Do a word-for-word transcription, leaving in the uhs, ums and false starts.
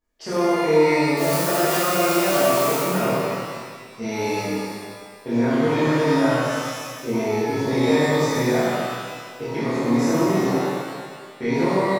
Yo, eh, esta teoría también cuestionado. Eh, el gran problema de, las, eh, de esta idea de tercera edad es que profundiza lo mismo, pero